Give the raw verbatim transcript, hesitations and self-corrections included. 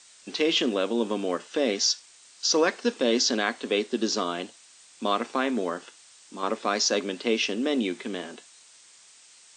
Presentation level of a morph face, select the face and activate the Design, Modify Morph, Modify Segmentation menu command.